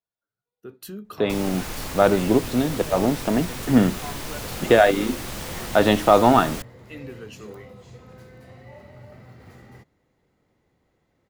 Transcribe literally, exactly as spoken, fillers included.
Tem vários grupos, né, de alunos também. E aí a gente faz online.